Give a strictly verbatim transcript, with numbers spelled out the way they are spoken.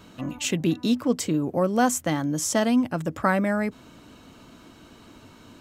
should be equal to or less than the setting of the primary